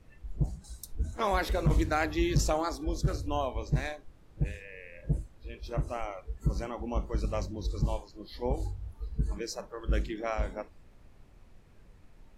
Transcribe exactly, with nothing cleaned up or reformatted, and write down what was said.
Não, acho que a novidade são as músicas novas, né? É, a gente já tá fazendo alguma coisa das músicas novas no show. Vamos ver se a turma daqui já... já...